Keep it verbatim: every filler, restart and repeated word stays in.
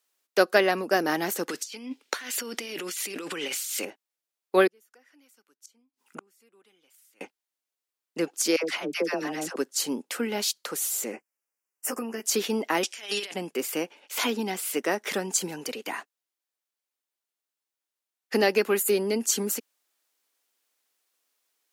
떡갈나무가 많아서 붙인 파소데 로스 로블레스, 월계수가 흔해서 붙인 로스 로렐레스, 늪지에 갈대가 많아서 붙인 툴라시토스, 소금같이 흰 알칼리라는 뜻의 살리나스가 그런 지명들이다. 흔하게 볼 수 있는 짐승